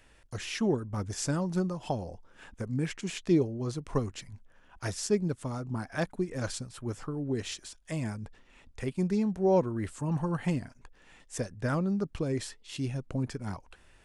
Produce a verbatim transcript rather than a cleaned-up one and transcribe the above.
Assured by the sounds in the hall that Mister Steele was approaching, I signified my acquiescence with her wishes, and, taking the embroidery from her hand, sat down in the place she had pointed out.